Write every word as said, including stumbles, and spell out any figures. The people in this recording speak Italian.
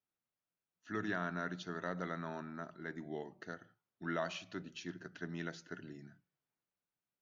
Floriana riceverà dalla nonna, lady Walker, un lascito di circa tremila sterline.